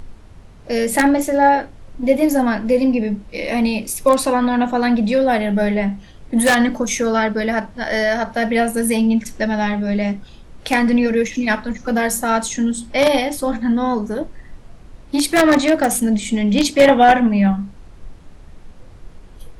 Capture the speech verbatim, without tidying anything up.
Ee, sen mesela dediğim zaman dediğim gibi e, hani spor salonlarına falan gidiyorlar ya böyle düzenli koşuyorlar böyle hatta e, hatta biraz da zengin tiplemeler böyle kendini yoruyor şunu yaptım şu kadar saat şunu e sonra ne oldu? Hiçbir amacı yok aslında düşününce hiçbir yere varmıyor.